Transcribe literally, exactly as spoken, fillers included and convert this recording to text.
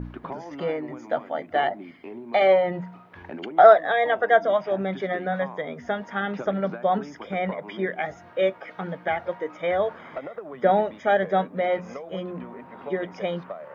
the skin and stuff like that. And uh, and I forgot to also mention another thing. Sometimes some of the bumps can appear as ick on the back of the tail. Don't try to dump meds in your tank